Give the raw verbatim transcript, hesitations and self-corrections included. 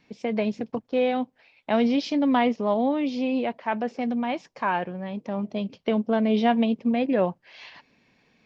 excedência, porque é um, é um destino mais longe e acaba sendo mais caro, né? Então tem que ter um planejamento melhor.